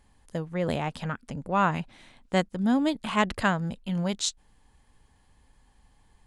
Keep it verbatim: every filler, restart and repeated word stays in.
though really I cannot think why, that the moment had come in which